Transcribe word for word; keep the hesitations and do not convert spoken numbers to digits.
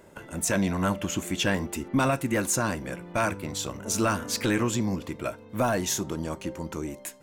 Anziani non autosufficienti, malati di Alzheimer, Parkinson, S L A, sclerosi multipla. Vai su dognocchi punto it.